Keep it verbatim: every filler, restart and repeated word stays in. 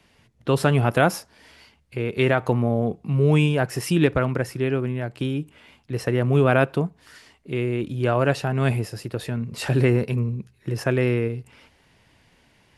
dos años atrás, eh, era como muy accesible para un brasilero venir aquí, le salía muy barato, eh, y ahora ya no es esa situación, ya le, en- le sale